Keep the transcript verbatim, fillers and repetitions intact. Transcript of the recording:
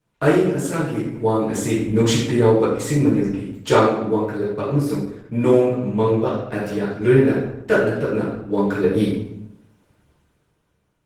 ꯑꯏꯪ ꯑꯁꯥꯒꯤ ꯋꯥꯡ ꯑꯁꯤ ꯅꯨꯡꯁꯤꯠꯇ ꯌꯥꯎꯕ ꯏꯁꯤꯡ ꯃꯅꯤꯜꯒꯤ ꯆꯥꯡ ꯋꯥꯡꯈꯠꯂꯛꯄ ꯑꯃꯁꯨꯡ ꯅꯣꯡ ꯃꯪꯕ ꯑꯇꯤꯌꯥ ꯂꯣꯏꯅꯅ ꯇꯞꯅ ꯇꯞꯅ ꯋꯥꯡꯈꯠꯂꯛꯏ꯫